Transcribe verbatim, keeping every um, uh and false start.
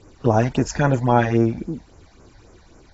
like. It's kind of my